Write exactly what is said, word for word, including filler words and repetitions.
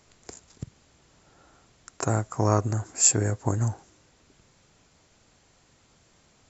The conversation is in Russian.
так ладно все я понял